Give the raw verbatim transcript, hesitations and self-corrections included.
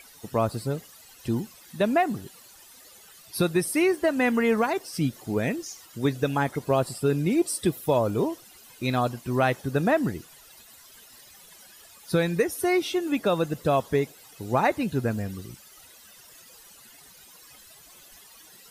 processor to the memory. So this is the memory write sequence which the microprocessor needs to follow in order to write to the memory. So in this session we cover the topic writing to the memory.